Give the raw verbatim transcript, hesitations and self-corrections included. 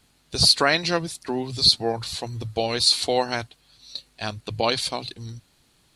The stranger withdrew the sword from the boy's forehead, and the boy felt